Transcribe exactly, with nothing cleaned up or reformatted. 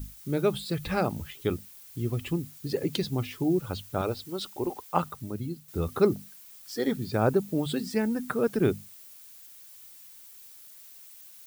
مےٚ گوٚو سٮ۪ٹھاہ مشکل یہ وچھن ز أکس مشہوٗر ہسپتالس منٛز کوٚرکھ اکھ مریض دٲخل صرف زیادٕ پونٛسہٕ زیننہٕ خٲطرٕ۔